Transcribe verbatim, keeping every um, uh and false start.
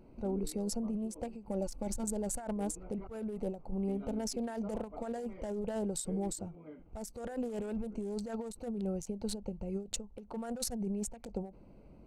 revolución sandinista que con las fuerzas de las armas, del pueblo y de la comunidad internacional derrocó a la dictadura de los Somoza. Pastora lideró el veintidós de agosto de mil novecientos setenta y ocho el comando sandinista que tomó